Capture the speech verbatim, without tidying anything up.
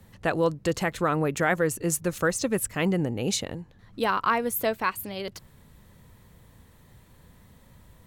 that will detect wrong-way drivers is the first of its kind in the nation. Yeah, I was so fascinated.